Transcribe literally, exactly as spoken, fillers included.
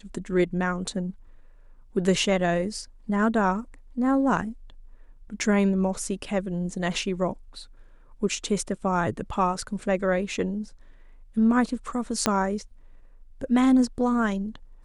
of the dread mountain, with the shadows, now dark, now light, betraying the mossy caverns and ashy rocks, which testified the past conflagrations, and might have prophesied, but man is blind,